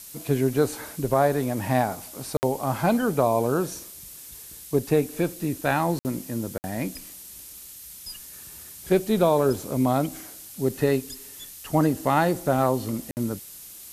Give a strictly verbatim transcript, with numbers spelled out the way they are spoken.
because you're just dividing in half. So one hundred dollars would take fifty thousand dollars in the bank. fifty dollars a month would take twenty-five thousand dollars in the